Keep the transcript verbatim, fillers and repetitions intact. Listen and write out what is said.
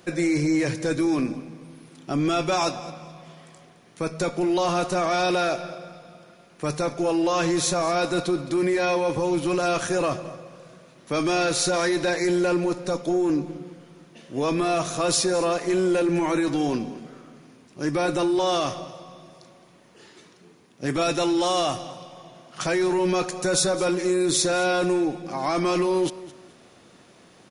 هديه يهتدون. أما بعد، فاتقوا الله تعالى، فتقوى الله سعادة الدنيا وفوز الآخرة، فما سعد إلا المتقون وما خسر إلا المعرضون. عباد الله عباد الله خير ما اكتسب الإنسان عمل